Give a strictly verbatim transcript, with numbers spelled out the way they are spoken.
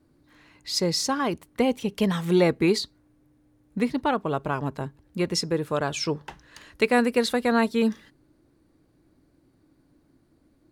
σε site τέτοια και να βλέπεις, δείχνει πάρα πολλά πράγματα για τη συμπεριφορά σου. Τι κάνετε κύριε Σφακιανάκη?